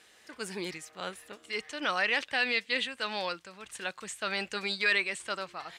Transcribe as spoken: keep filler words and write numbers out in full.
Tu cosa mi hai risposto? Ti ho detto no, in realtà mi è piaciuto molto, forse l'accostamento migliore che è stato fatto.